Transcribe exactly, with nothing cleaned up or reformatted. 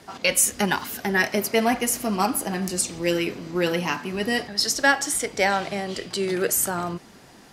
it's enough. And I, it's been like this for months and I'm just really, really happy with it. I was just about to sit down and do some